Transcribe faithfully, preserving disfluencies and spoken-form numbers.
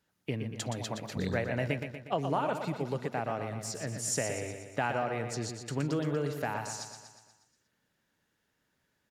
in twenty twenty-three, right? And I think a lot of people look at that audience and say that audience is dwindling really fast.